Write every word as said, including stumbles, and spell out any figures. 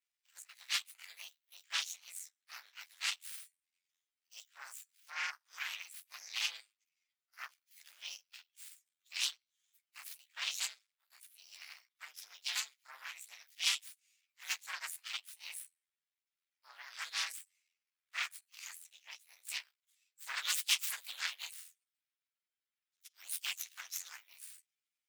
the equation is um, f of x equals four minus the lim of three x. Okay? That's the equation. That's the uh, function we're given, four minus lim of three x. And they told us x is all real numbers, but it has to be greater than zero. So when we sketch something like this, when we sketch a function like this,